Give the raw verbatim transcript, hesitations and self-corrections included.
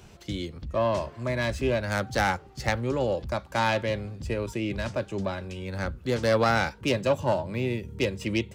ทีมก็ไม่น่าเชื่อนะครับจากแชมป์ยุโรปกลับกลายเป็นเชลซีณปัจจุบันนี้นะครับเรียกได้ว่าเปลี่ยนเจ้าของนี่เปลี่ยนชีวิต